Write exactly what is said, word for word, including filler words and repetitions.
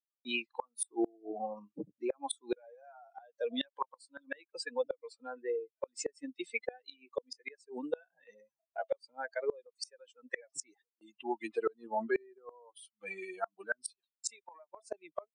y con su, digamos, su gravedad a determinar por personal médico se encuentra personal de policía científica y comisaría segunda eh, a personal a cargo del oficial ayudante García. ¿Y tuvo que intervenir bomberos, eh, ambulancias? Sí, por la fuerza del impacto